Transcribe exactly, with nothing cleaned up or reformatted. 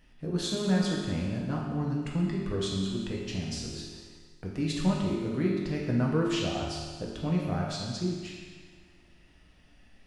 It was soon ascertained that not more than twenty persons would take chances, but these twenty agreed to take the number of shots at twenty-five cents each.